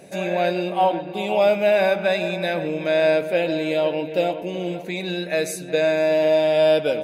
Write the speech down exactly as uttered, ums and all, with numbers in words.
والأرض وما بينهما فليرتقوا في الأسباب